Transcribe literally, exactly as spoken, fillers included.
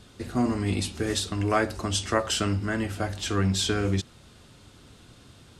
The economy is based on light construction, manufacturing, service.